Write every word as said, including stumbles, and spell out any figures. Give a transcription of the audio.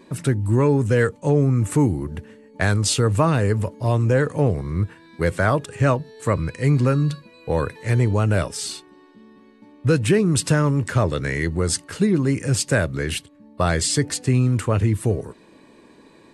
have to grow their own food and survive on their own without help from England or anyone else. The Jamestown colony was clearly established by sixteen twenty-four.